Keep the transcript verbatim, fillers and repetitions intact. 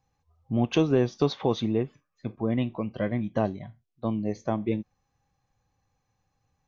Muchos de estos fósiles se pueden encontrar en Italia, donde están bien conservados.